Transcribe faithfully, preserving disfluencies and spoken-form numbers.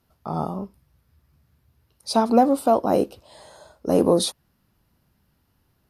Um, so I've never felt like labels